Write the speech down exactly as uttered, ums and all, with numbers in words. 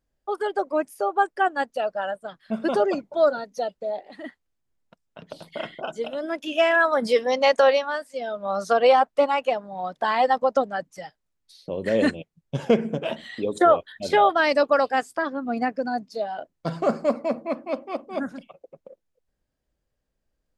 そうするとごちそうばっかになっちゃうからさ、太る一方になっちゃって自分の機嫌はもう自分で取りますよ。もうそれやってなきゃもう大変なことになっちゃう。そうだよねよく商売どころかスタッフもいなくなっちゃう